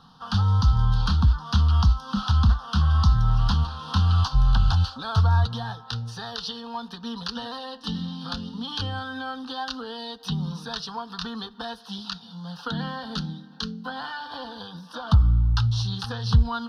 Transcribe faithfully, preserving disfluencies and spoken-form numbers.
No bad girl, say she want to be me lady. And me alone girl waiting. Say she want to be me bestie, my friend, friend. So she say she want